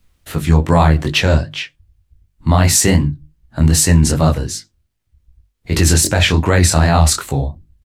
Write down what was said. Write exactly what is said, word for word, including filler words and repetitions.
of your bride the church, my sin and the sins of others. It is a special grace I ask for,